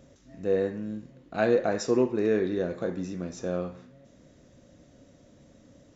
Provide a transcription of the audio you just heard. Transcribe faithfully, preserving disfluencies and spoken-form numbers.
then I I solo player already I quite busy myself